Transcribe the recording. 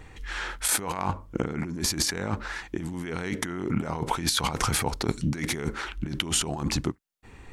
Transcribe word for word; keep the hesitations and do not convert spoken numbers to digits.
fera euh, le nécessaire et vous verrez que la reprise sera très forte dès que les taux seront un petit peu